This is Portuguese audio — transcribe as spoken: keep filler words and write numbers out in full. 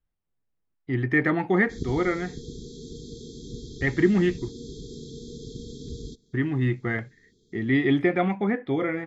Ele tem até uma corretora, né? É Primo Rico. Primo Rico, é. Ele, ele tem até uma corretora, né?